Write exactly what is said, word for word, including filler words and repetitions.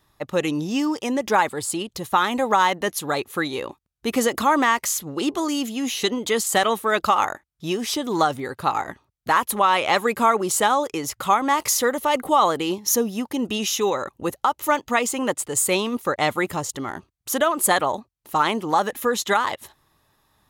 by putting you in the driver's seat to find a ride that's right for you. Because at CarMax, we believe you shouldn't just settle for a car. You should love your car. That's why every car we sell is CarMax certified quality, so you can be sure with upfront pricing that's the same for every customer. So don't settle. Find love at first drive.